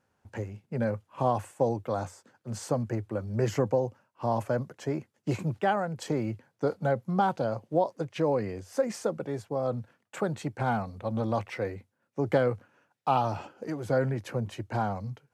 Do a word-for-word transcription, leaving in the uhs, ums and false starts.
You know, half full glass, and some people are miserable, half empty. You can guarantee that no matter what the joy is, say somebody's won twenty pounds on the lottery, they'll go, ah, it was only twenty pounds.